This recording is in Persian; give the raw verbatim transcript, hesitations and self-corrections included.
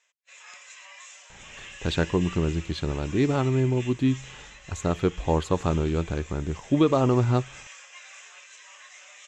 تشکر میکنم از اینکه شنونده برنامه ما بودید. از طرف پارسا فناییان تهیه کننده خوب برنامه هم